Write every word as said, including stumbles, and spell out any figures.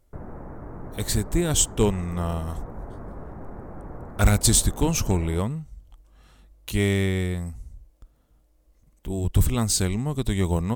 εξαιτίας των α, ρατσιστικών σχολείων και του, του Φιλ Ανσέλμο και το γεγονός